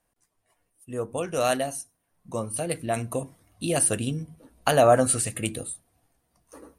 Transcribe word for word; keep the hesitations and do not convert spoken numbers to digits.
Leopoldo Alas, González Blanco y Azorín alabaron sus escritos.